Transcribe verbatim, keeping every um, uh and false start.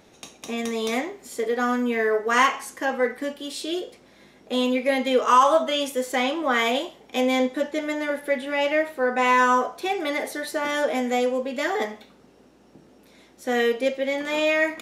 And then sit it on your wax covered cookie sheet. And you're going to do all of these the same way. And then put them in the refrigerator for about ten minutes or so, and they will be done. So dip it in there,